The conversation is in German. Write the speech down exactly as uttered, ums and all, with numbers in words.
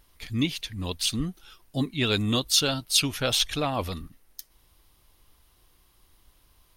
nicht nutzen, um ihre Nutzer zu versklaven.